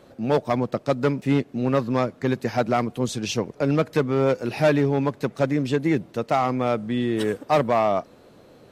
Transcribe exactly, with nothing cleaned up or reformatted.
موقع متقدم في منظمة كالاتحاد العام التونسي للشغل. المكتب الحالي هو مكتب قديم جديد تطعم بأربع